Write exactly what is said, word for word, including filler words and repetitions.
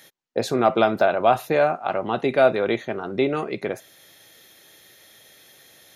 Es una planta herbácea aromática de origen andino y crece